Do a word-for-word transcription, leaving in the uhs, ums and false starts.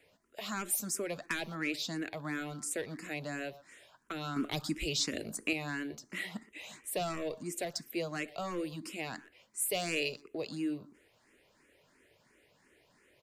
have some sort of admiration around certain kind of um, occupations. And so you start to feel like, oh, you can't say what you